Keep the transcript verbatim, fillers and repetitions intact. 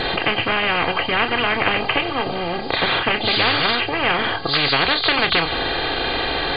Ich war ja auch jahrelang ein Känguru. Das fällt mir gar nicht schwer. Wie war das denn mit dem